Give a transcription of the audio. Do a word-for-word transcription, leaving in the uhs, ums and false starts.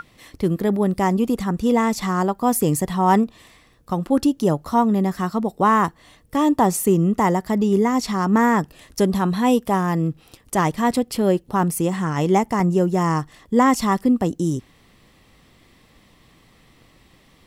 ถึงกระบวนการยุติธรรมที่ล่าช้าแล้วก็เสียงสะท้อนของผู้ที่เกี่ยวข้องเนี่ยนะคะเขาบอกว่าการตัดสินแต่ละคดีล่าช้ามากจนทำให้การจ่ายค่าชดเชยความเสียหายและการเยียวยาล่าช้าขึ้นไปอีก